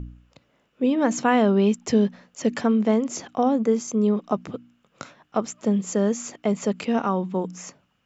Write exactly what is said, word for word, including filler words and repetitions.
we must find A way to circumvent all these new and secure our votes